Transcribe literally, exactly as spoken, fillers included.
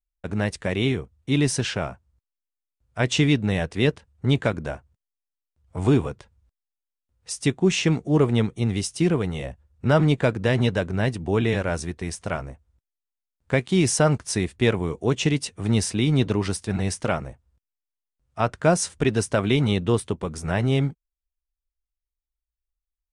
Гнать Корею или США? Очевидный ответ – никогда. Вывод. С текущим уровнем инвестирования нам никогда не догнать более развитые страны. Какие санкции в первую очередь внесли недружественные страны? Отказ в предоставлении доступа к знаниям